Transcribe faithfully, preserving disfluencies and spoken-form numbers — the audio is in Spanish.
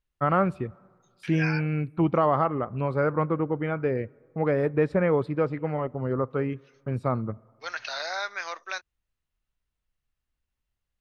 ganancia Claro. sin tú trabajarla. No sé de pronto tú qué opinas de, como que de, de ese negocito así como, como yo lo estoy pensando. Bueno, está mejor planteado